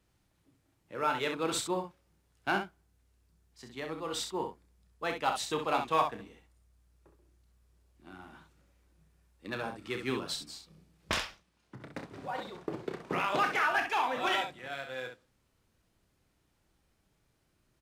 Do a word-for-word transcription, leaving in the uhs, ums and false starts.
Hey, Ronnie, you ever go to school? Huh? I said, you ever go to school? Wake up, stupid, I'm talking to you. Nah, they never had to give you lessons. Why you... Bro, look out, let go of me, will you? Forget it.